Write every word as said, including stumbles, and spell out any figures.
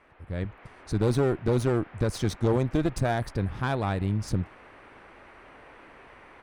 Okay, so those are those are that's just going through the text and highlighting some